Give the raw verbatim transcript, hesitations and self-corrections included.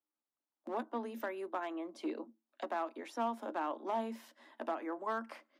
What belief are you buying into about yourself, about life, about your work?